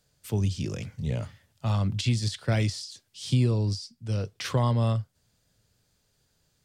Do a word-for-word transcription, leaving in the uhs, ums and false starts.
fully healing. Yeah. Um, Jesus Christ heals the trauma